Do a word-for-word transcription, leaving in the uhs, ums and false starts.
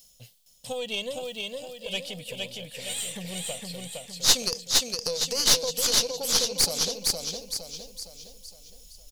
Poirier'in Poirier'in rakibi kim? Rakibi kim? Bunu tartış. Bunu tartış. Şimdi şimdi değişik opsiyonları konuşalım seninle.